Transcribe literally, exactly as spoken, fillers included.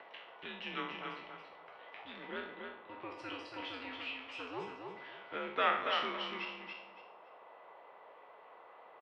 Dzień dobry Państwu. Dzień dobry. W Polsce rozpoczęli już sezon? E, tak, tak, już, już, już.